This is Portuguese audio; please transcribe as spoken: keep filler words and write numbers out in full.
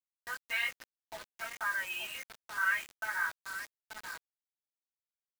Eu tento comprar para eles mais barato.